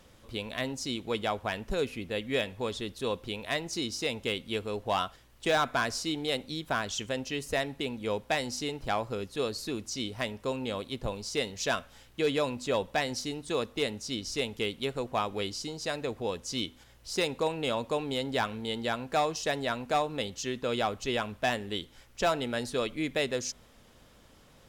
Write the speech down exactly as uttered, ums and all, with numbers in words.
平安祭为要还特许的愿，或是做平安祭献给耶和华，就要把细面依法十分之三，并由半新调和做素祭，和公牛一同献上。又用酒半新做奠祭，献给耶和华为馨香的火祭。献公牛、公绵羊、绵羊羔、山羊羔，每只都要这样办理，照你们所预备的